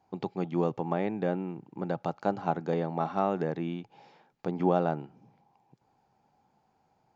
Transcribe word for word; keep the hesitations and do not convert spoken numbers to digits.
untuk ngejual pemain dan mendapatkan harga yang mahal dari penjualan.